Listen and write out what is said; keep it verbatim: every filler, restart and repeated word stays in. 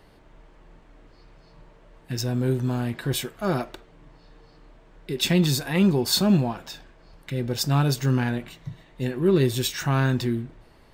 As I move my cursor up, it changes angle somewhat, okay, but it's not as dramatic, and it really is just trying to